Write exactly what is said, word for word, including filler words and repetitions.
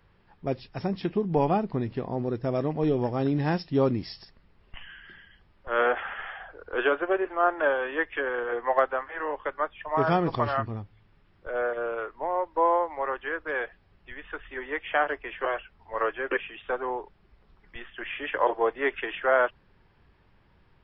و اصلا چطور باور کنه که آمار تورم آیا واقعا این هست یا نیست؟ اجازه بدید من یک مقدمه رو خدمت شما عرض بکنم. ما با مراجعه به دویست و سی و یک شهر کشور، مراجعه به ششصد و بیست و شش آبادی کشور،